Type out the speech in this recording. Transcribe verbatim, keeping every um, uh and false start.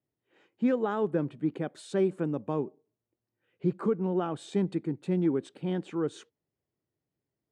He allowed them to be kept safe in the boat. He couldn't allow sin to continue its cancerous